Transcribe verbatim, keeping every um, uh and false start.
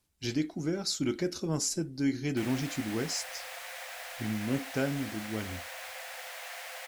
J'ai découvert sous le quatre-vingt-sept degrés de longitude ouest une montagne de goélands.